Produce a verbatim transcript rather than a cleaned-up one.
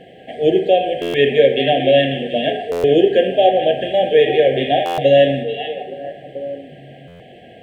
ஒரு கால் மட்டும் போயிருக்கு அப்படின்னா ஐம்பதாயிரம் கொடுப்பாங்க. ஒரு கண் பார்வை மட்டும்தான் போயிருக்கு அப்படின்னா ஐம்பதாயிரம் கொடுப்பாங்க.